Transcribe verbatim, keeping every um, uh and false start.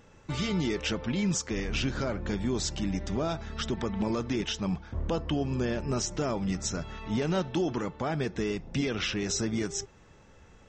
Гения Чаплинская, жыхарка вёскі Літва, што пад Маладэчнам, патомная настаўніца. Яна добра памятае першыя савецкія